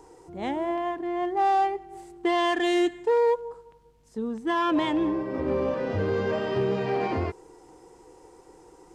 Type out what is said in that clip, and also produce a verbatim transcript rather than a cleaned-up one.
Der letzte Rückzug zusammen.